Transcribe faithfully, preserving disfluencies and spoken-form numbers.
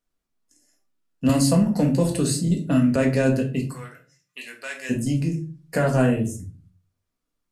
L'ensemble comporte aussi un bagad école et le bagadig karaez.